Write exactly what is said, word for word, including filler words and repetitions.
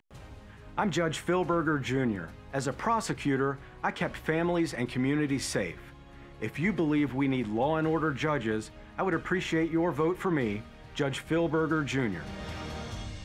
I'm Judge Phil Berger Junior As a prosecutor, I kept families and communities safe. If you believe we need law and order judges, I would appreciate your vote for me, Judge Phil Berger Junior